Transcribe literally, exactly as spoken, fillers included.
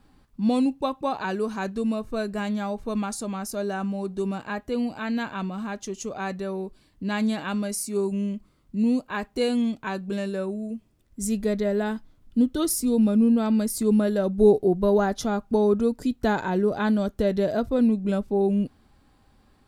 Mɔnukpɔkpɔ alo hadome ƒe ganyawo ƒe masɔmasɔ le amewo dome ate ŋu ana ame hatsotso aɖewo nanye ame siwo ŋu nu ate ŋu agblẽ le wu. Zi geɖe la, nuto siwo me nunɔamesiwo mele bo o be woatsɔ akpɔ wo ɖokui ta alo anɔ te ɖe eƒe nugblẽƒewo ŋu